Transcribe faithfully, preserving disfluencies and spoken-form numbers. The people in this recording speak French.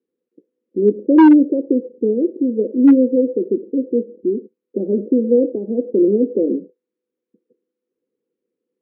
Les premiers catéchiens pouvaient ignorer cette prophétie car elle pouvait paraître lointaine.